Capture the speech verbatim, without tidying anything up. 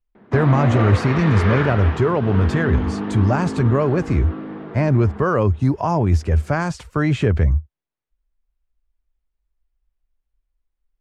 Their modular seating is made out of durable materials to last and grow with you. And with Burrow, you always get fast, free shipping.